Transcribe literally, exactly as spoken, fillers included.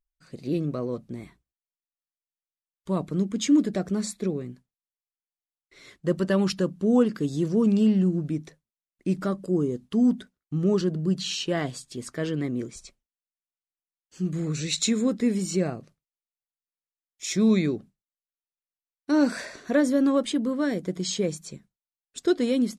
Хрень болотная. Папа, ну почему ты так настроен? Да потому что Полька его не любит. И какое тут может быть счастье, скажи на милость. Боже, с чего ты взял? Чую. Ах, разве оно вообще бывает, это счастье? Что-то я не встречала.